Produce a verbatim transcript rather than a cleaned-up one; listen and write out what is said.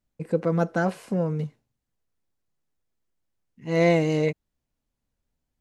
Fica pra matar a fome. É, é.